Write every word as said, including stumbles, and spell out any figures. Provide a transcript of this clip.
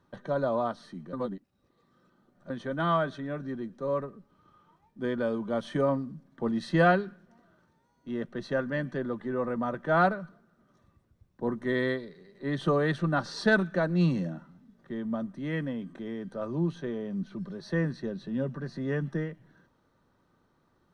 a escala básica. Mencionaba el señor director de la educación policial y especialmente lo quiero remarcar porque eso es una cercanía que mantiene y que traduce en su presencia el señor presidente